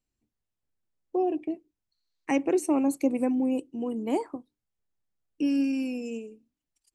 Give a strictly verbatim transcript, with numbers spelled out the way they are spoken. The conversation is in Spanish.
Porque hay personas que viven muy, muy lejos y